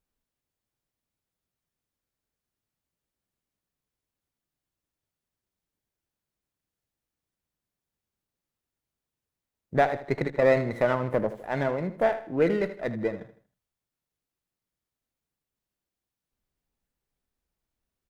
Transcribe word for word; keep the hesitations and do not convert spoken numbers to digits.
لا، افتكر كلامي، مش انا وانت بس، انا وانت واللي في قدنا.